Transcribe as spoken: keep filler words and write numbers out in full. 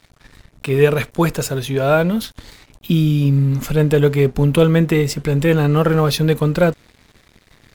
que dé respuestas a los ciudadanos. Y frente a lo que puntualmente se plantea en la no renovación de contrato,